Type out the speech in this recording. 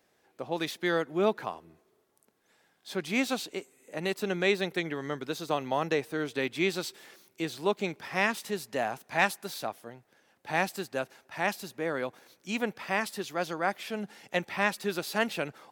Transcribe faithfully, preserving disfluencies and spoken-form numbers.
the Holy Spirit will come. So Jesus, and it's an amazing thing to remember, this is on Maundy Thursday, Jesus is looking past his death, past the suffering, past his death, past his burial, even past his resurrection and past his ascension,